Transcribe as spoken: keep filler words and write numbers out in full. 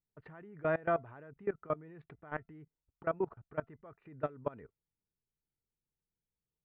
पछाडि गएर भारतीय कम्युनिस्ट पार्टी प्रमुख प्रतिपक्षी दल बन्यो।